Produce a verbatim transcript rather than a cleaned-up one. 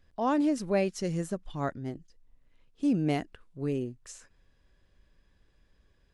On his way to his apartment, he met Wiggs.